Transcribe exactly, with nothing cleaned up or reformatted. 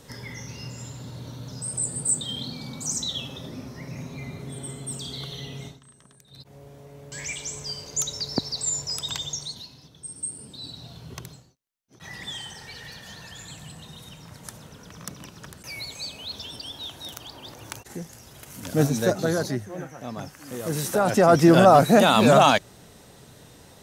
Men ze staat, daar gaat hij. Ze staat hier, had hij omlaag. Ja, omlaag.